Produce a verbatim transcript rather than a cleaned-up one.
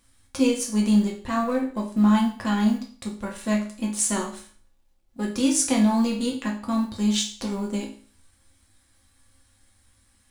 'Tis within the power of mankind to perfect itself, but this can only be accomplished through the